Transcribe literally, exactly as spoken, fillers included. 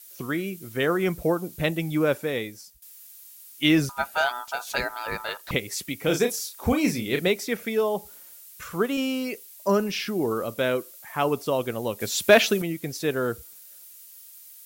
three very important pending U F As is case because it's queasy. It makes you feel pretty unsure about how it's all going to look, especially when you consider